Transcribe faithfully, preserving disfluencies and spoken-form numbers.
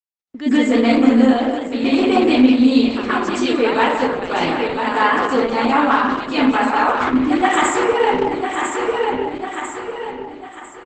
गोजोननाय मोनो बेनि पेन्डेमिकनि थामथि वेबआ जोबबाय दा जोबनायाव केम्पासाव नोंथाङा हासिगोन